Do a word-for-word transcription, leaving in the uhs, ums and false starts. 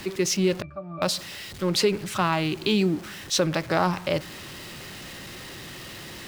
Det vil sige, at der kommer også nogle ting fra E U, som der gør, at